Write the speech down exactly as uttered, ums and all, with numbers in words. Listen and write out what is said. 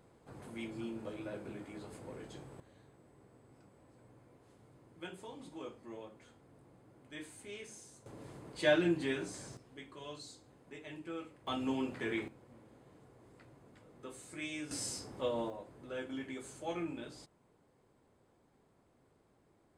we mean by liabilities of origin. When firms go abroad, they face challenges because they enter unknown terrain. The phrase uh, liability of foreignness